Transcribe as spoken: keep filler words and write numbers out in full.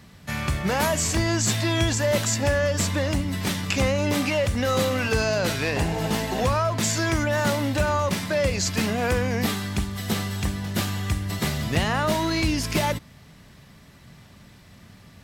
My sister's ex-husband can't get no lovin', walks around all faced and hurt. Now he's got